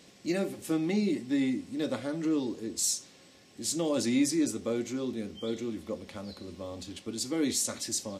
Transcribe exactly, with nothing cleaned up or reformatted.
You know, for me, the you know the hand drill, it's it's not as easy as the bow drill. You know, the bow drill, you've got mechanical advantage, but it's a very satisfying